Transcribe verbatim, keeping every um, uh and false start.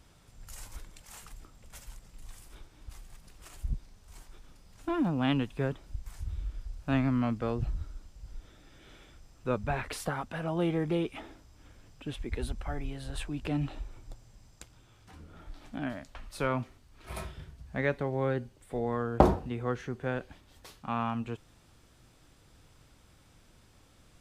Ah, I landed good. I think I'm gonna build the backstop at a later date, just because the party is this weekend. Alright, so I got the wood for the horseshoe pit. Um, just